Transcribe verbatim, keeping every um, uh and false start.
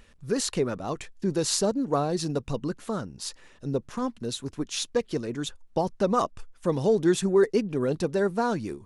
This came about through the sudden rise in the public funds and the promptness with which speculators bought them up from holders who were ignorant of their value.